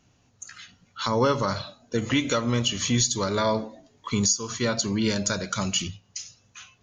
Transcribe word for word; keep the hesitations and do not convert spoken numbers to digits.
However, the Greek government refused to allow Queen Sophia to re-enter the country.